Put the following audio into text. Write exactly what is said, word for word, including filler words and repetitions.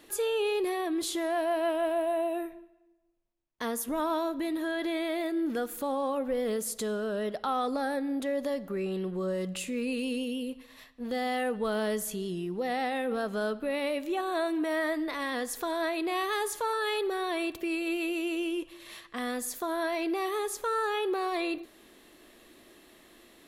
Teen Hampshire. As Robin Hood in the forest stood, all under the greenwood tree, there was he ware of a brave young man, as fine as fine might be, as fine as fine might be.